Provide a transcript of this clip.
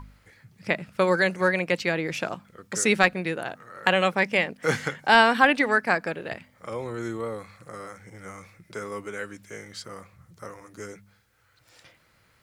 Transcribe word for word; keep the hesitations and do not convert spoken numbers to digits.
Okay, but we're gonna we're gonna get you out of your shell. Okay. We'll see if I can do that. Right. I don't know if I can. uh, how did your workout go today? I went really well. Uh, you know, did a little bit of everything, so I thought it went good.